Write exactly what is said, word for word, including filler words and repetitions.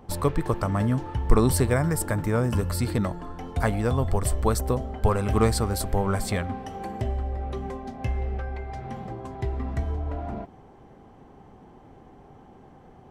microscópico tamaño produce grandes cantidades de oxígeno, ayudado por supuesto por el grueso de su población.